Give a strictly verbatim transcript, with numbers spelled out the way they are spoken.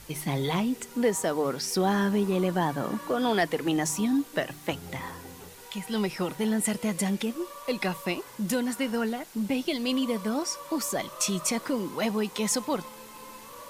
Esa light de sabor suave y elevado, con una terminación perfecta. ¿Qué es lo mejor de lanzarte a Dunkin'? ¿El café? ¿Donas de dólar? ¿Bagel mini de dos? ¿O salchicha con huevo y queso por